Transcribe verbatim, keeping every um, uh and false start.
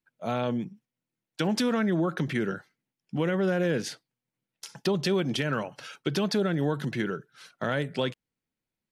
Um, don't do it on your work computer, whatever that is. Don't do it in general, but don't do it on your work computer. All right. Like